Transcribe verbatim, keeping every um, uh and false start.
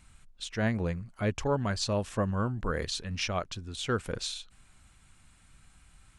Strangling, I tore myself from her embrace and shot to the surface.